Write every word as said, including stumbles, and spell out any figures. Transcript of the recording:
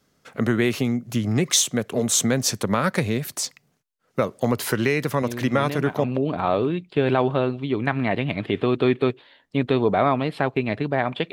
Een beweging die niks met ons mensen te maken heeft. Wel, om het verleden van het klimaat te reconstrueren. Ông muốn ở chơi lâu hơn, ví dụ năm ngày chẳng hạn, thì tôi tôi tôi nhưng tôi vừa bảo ông ấy sau khi ngày thứ ba ông check